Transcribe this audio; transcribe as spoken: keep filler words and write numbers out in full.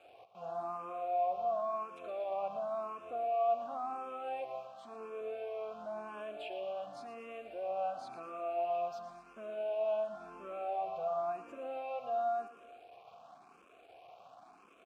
Our Lord's gone up on high to mansions in the skies, and round thy throne